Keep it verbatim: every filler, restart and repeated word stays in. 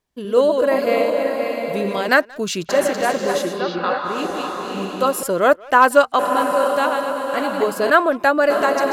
लोक रे हे, विमानांत कुशीच्या सिटार बशिल्लो खापरी म्हूण तो सरळ ताजो अपमान करता आनी बसना म्हणटा मरे ताचे